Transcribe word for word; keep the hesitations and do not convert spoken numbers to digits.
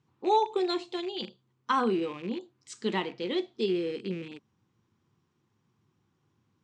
多くの人に合うように作られてるっていうイメージ。